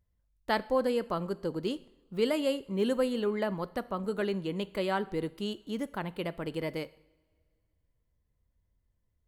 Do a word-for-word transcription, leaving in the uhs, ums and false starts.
தற்போதைய பங்குத் தொகுதி விலையை நிலுவையிலுள்ள மொத்த பங்குகளின் எண்ணிக்கையால் பெருக்கி இது கணக்கிடப்படுகிறது.